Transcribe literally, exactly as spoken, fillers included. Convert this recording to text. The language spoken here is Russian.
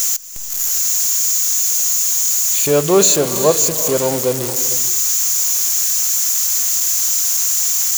Феодосия в двадцать первом году.